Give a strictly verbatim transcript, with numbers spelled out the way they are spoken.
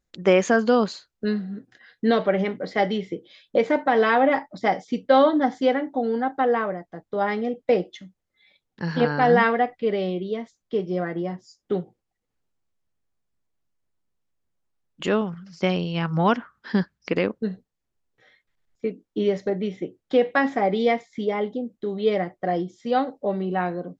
De esas dos. Ujú. No, por ejemplo, o sea, dice, esa palabra, o sea, si todos nacieran con una palabra tatuada en el pecho, ¿qué Ajá. palabra creerías que llevarías tú? Yo, de amor, creo. Mm, sí, y después dice, ¿qué pasaría si alguien tuviera traición o milagro?